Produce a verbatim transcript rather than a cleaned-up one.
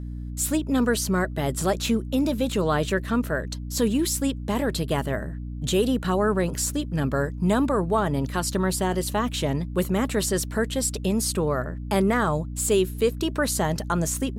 Sleep Number Smart Beds let you individualize your comfort so you sleep better together. J D Power ranks Sleep Number number one in customer satisfaction with mattresses purchased in-store. And now, save fifty percent on the Sleep